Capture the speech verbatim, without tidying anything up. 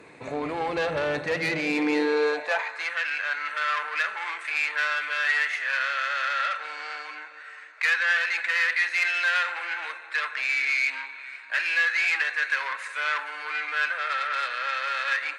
يدخلونها تجري من تحتها الأنهار لهم فيها ما يشاءون كذلك يجزي الله المتقين الذين تتوفاهم الملائكة